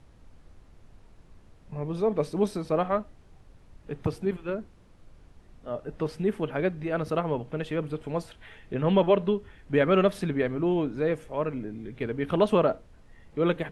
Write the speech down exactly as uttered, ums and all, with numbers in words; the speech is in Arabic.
ما بالظبط. اصل بص صراحه، التصنيف ده، آه، التصنيف والحاجات دي انا صراحه ما بقتنعش بيها بالذات في مصر. لان هم برضو بيعملوا نفس اللي بيعملوه زي في حوار ال- ال- كده، بيخلصوا ورق، يقول لك